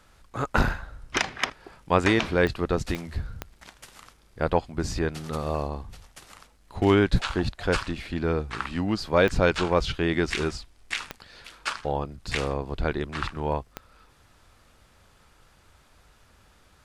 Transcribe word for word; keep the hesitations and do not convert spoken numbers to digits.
Mal sehen, vielleicht wird das Ding ja doch ein bisschen äh, Kult, kriegt kräftig viele Views, weil es halt sowas Schräges ist. Und äh, wird halt eben nicht nur